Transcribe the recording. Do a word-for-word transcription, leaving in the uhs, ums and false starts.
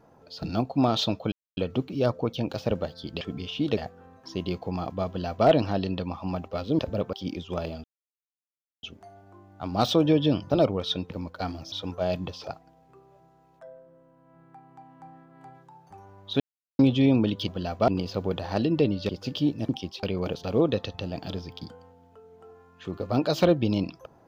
sannan kuma sun kula duk iyakokin ƙasar baki ɗaya tuɓe shi da sai dai kuma babu labarin halin da Muhammad Bazoum ta barbaki zuwa yanzu. Amma sojojin sanarwar sun ta mukamin sun bayar da sa. Sun yi juyin mulki da labarin ne saboda halin da Nijar ke ciki na ke cikewar tsaro da tattalin arziki. Shugaban ƙasar Benin